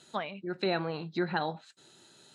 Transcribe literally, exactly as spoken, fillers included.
your family, your health.